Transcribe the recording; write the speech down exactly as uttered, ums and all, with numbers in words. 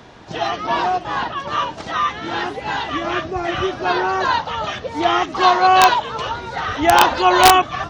Ya corrupt! Ya corrupt! Ya corrupt!